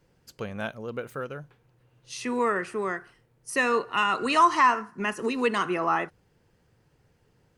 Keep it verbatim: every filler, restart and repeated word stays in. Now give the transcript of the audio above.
explain that a little bit further? Sure, sure. So uh, we all have mess. We would not be alive